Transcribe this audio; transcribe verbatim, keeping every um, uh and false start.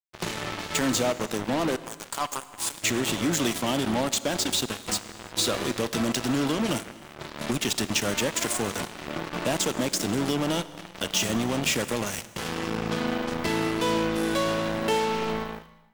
Turns out what they wanted were the comfort features you usually find in more expensive sedans. So we built them into the new Lumina. We just didn't charge extra for them. That's what makes the new Lumina a genuine Chevrolet.